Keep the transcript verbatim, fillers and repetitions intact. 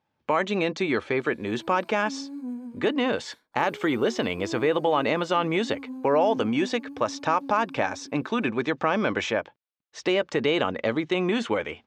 Barging into your favorite news podcasts? Good news. Ad-free listening is available on Amazon Music for all the music plus top podcasts included with your Prime membership. Stay up to date on everything newsworthy